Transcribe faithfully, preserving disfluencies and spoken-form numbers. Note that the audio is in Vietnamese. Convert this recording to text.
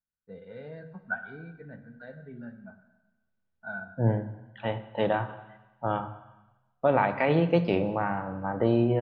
để thúc đẩy cái nền kinh tế nó đi lên mà. À, Ừ, thì thì đó. Ờ, với lại cái cái chuyện mà mà đi